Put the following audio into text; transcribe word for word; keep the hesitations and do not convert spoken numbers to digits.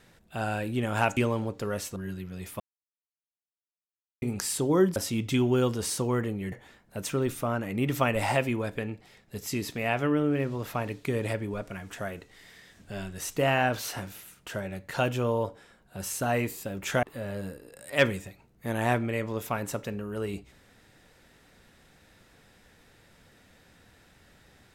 uh, you know, have dealing with the rest of them really, really fun. Swords, so you do wield a sword in your, that's really fun. I need to find a heavy weapon that suits me. I haven't really been able to find a good heavy weapon. I've tried uh, the staffs, I've tried a cudgel, a scythe, I've tried uh, everything, and I haven't been able to find something to really